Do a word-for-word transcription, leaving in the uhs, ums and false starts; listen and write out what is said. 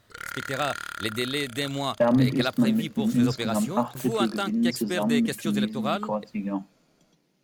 respectera les délais d'un mois qu'elle a prévus pour ces opérations. Vous, en tant qu'expert des questions électorales,